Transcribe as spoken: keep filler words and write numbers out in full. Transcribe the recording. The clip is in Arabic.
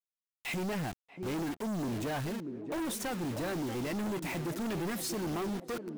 حينها بين الأم الجاهل والأستاذ الجامعي، لأنهم يتحدثون بنفس المنطق